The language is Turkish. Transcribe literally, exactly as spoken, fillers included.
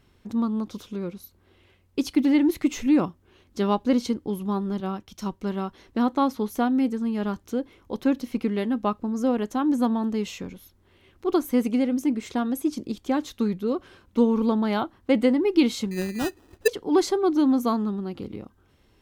Dumanına tutuluyoruz. İçgüdülerimiz küçülüyor. Cevaplar için uzmanlara, kitaplara ve hatta sosyal medyanın yarattığı otorite figürlerine bakmamızı öğreten bir zamanda yaşıyoruz. Bu da sezgilerimizin güçlenmesi için ihtiyaç duyduğu doğrulamaya ve deneme girişimlerine hiç ulaşamadığımız anlamına geliyor.